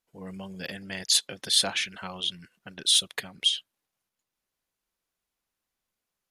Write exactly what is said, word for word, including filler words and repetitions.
were among the inmates of the Sachsenhausen and its subcamps.